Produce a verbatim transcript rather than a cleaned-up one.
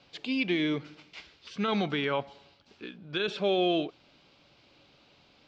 Ski-Doo snowmobile, this whole